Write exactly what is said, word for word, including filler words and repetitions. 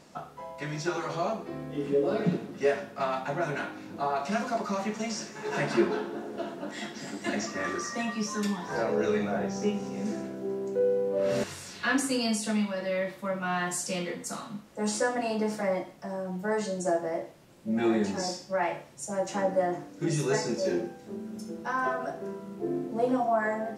Give each other a hug? If you like. Yeah, uh, I'd rather not. Uh, can I have a cup of coffee, please? Thank you. Thanks, Candace. Thank you so much. Yeah, really nice. Thank you. I'm singing Stormy Weather for my standard song. There's so many different um, versions of it. Millions. Tried, right. So I tried to... Who'd you listen to? Um, Lena Horne,